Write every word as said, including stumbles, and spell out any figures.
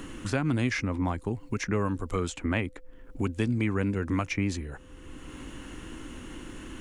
Examination of Michael, which Durham proposed to make, would then be rendered much easier.